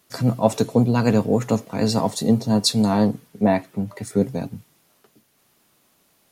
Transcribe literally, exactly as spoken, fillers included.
kann auf der Grundlage der Rohstoffpreise auf den internationalen Märkten geführt werden.